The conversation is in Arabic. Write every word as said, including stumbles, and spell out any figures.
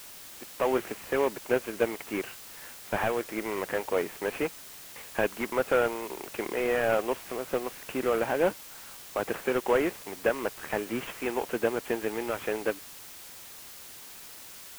بتطول في السوا بتنزل دم كتير، فحاول تجيب من مكان كويس. ماشي، هتجيب مثلا كمية نص مثلا نص كيلو ولا حاجة، وهتغسله كويس من الدم، ما تخليش فيه نقطة دم بتنزل منه عشان ده